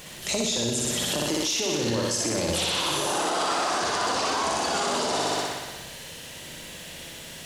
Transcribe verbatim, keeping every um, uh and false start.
Patience that the children were experiencing.